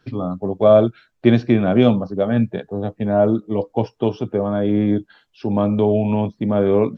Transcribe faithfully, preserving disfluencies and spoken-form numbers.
isla, con lo cual tienes que ir en avión, básicamente. Entonces, al final, los costos se te van a ir sumando uno encima de,